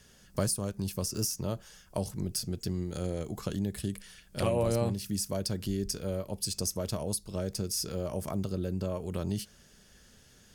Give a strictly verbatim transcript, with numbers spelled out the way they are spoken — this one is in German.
weißt du halt nicht, was ist, ne? Auch mit, mit dem äh, Ukraine-Krieg äh, oh, weiß ja. man nicht, wie es weitergeht, äh, ob sich das weiter ausbreitet äh, auf andere Länder oder nicht.